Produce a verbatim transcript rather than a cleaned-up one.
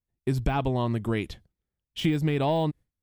is Babylon the Great. She has made all